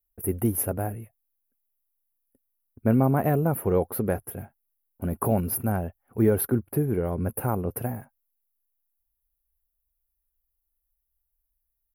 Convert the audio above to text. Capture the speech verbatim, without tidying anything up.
till Disaberg. Men mamma Ella får det också bättre. Hon är konstnär och gör skulpturer av metall och trä.